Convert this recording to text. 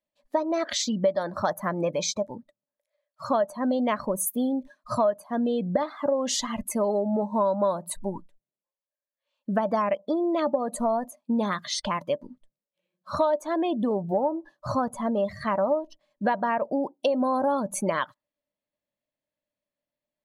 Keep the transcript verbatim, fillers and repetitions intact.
و نقشی بدان خاتم نوشته بود. خاتم نخستین خاتم بحر و شرط و مهامات بود و در این نباتات نقش کرده بود. خاتم دوم خاتم خراج و بر او امارات نقش